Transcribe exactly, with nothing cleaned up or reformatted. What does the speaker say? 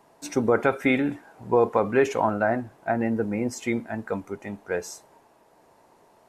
To Butterfield were published online and in the mainstream and computing press.